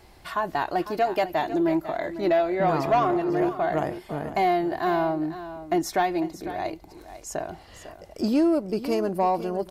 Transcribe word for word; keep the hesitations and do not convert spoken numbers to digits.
had that. Like, you don't get that in the Marine Corps. You know, you're always wrong in the Marine Corps. Right, right. And, um, and striving to be right. So, you became involved in, we'll